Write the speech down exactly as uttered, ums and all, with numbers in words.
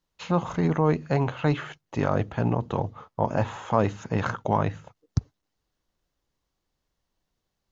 Gallwch chi roi enghreifftiau penodol o effaith eich gwaith